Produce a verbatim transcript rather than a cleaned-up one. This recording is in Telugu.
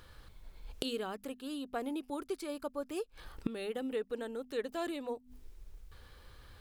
ఈ రాత్రికి ఈ పనిని పూర్తి చేయకపోతే మేడమ్ రేపు నన్ను తిడతారేమో.